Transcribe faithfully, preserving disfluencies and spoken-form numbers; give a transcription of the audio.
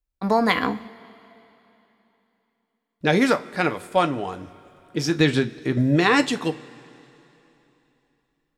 now. Now here's a kind of a fun one, is that there's a, a magical